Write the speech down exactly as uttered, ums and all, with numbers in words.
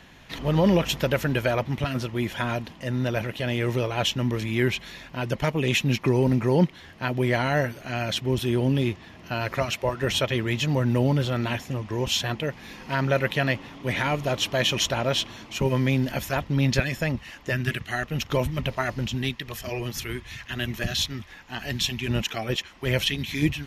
When one looks at the different development plans that we've had in the Letterkenny over the last number of years, uh, the population has grown and grown. Uh, we are, uh, I suppose, the only uh, cross-border city region. We're known as a national growth centre, um, Letterkenny. We have that special status. So, I mean, if that means anything, then the departments, government departments, need to be following through and investing uh, in St Eunan's College. We have seen huge